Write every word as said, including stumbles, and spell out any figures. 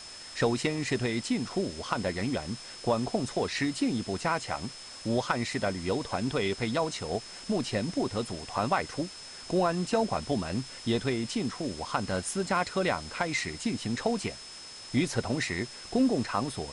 首先是对进出武汉的人员管控措施进一步加强。武汉市的旅游团队被要求目前不得组团外出。公安交管部门也对进出武汉的私家车辆开始进行抽检。与此同时，公共场所